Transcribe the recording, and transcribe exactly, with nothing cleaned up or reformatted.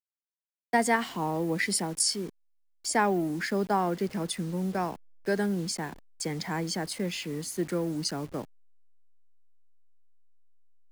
大家好，我是小气。下午收到这条群公告，咯噔一下，检查一下，确实四周无小狗。